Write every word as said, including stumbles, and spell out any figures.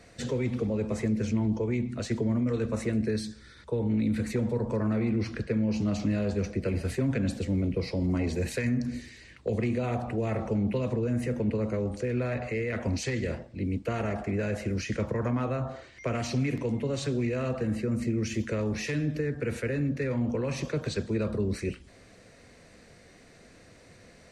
COVID como de pacientes non COVID, así como o número de pacientes con infección por coronavirus que temos nas unidades de hospitalización, que nestes momentos son máis de cen, obriga a actuar con toda prudencia, con toda cautela e aconsella limitar a actividade cirúrxica programada para asumir con toda seguridade a atención cirúrxica urxente, preferente ou oncolóxica que se poida producir.